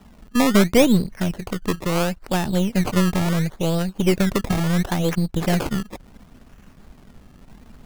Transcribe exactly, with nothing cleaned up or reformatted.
No, they didn't, contradicted Dora flatly and sitting down on the floor. He begins to tell him and Pius and he doesn't.